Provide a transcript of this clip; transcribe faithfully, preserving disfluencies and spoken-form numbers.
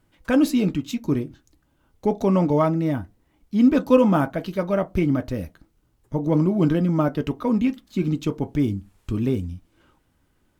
Kanosieng to chikore, kokonongo wang' niya, in be koro maka kik agora piny matek. Ogwang' nowuondre ni make to ka ondiek chiegni chopo piny to leng'e.